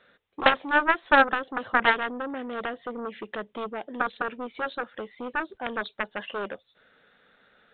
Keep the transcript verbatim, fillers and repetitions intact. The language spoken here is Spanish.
Las nuevas obras mejorarán de manera significativa los servicios ofrecidos a los pasajeros.